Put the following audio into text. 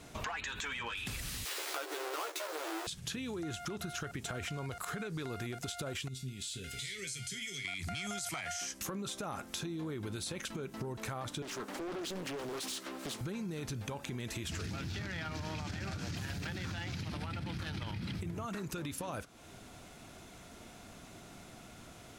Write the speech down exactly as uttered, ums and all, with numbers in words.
Brighton to U E. Over ninety years, T U E has built its reputation on the credibility of the station's news service. Here is a T U E News Flash. From the start, T U E, with its expert broadcasters, reporters and journalists, has been there to document history. Well, cheerio all of you, and many thanks for the wonderful send-off. In nineteen thirty-five,